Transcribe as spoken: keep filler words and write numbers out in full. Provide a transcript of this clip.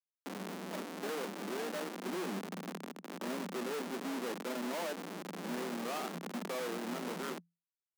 Good afternoon. And for those of you that don't know it, her name is Ross. You probably remember her